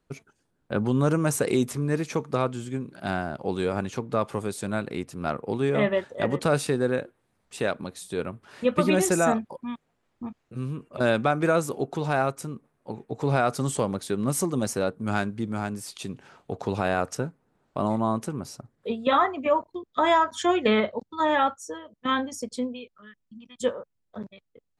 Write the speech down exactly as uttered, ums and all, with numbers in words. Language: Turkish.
E, Bunların mesela eğitimleri çok daha düzgün e, oluyor. Hani çok daha profesyonel eğitimler oluyor. Evet, Ya bu evet. tarz şeylere şey yapmak istiyorum. Peki mesela Yapabilirsin. Hı, hı. hı hı, e, ben biraz da okul hayatın o- okul hayatını sormak istiyorum. Nasıldı mesela mühen- bir mühendis için okul hayatı? Bana onu anlatır mısın? E, Yani bir okul hayatı şöyle, okul hayatı mühendis için bir e, İngilizce